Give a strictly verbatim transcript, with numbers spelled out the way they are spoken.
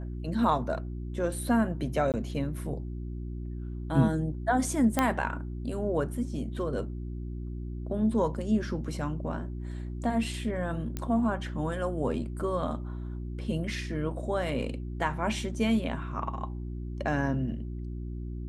挺好的，就算比较有天赋。嗯嗯，到现在吧，因为我自己做的工作跟艺术不相关，但是画画成为了我一个平时会打发时间也好，嗯，